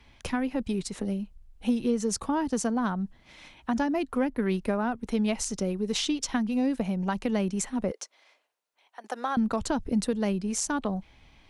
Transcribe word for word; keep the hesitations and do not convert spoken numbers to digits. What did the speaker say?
Carry her beautifully. He is as quiet as a lamb, and I made Gregory go out with him yesterday with a sheet hanging over him like a lady's habit, and the man got up into a lady's saddle.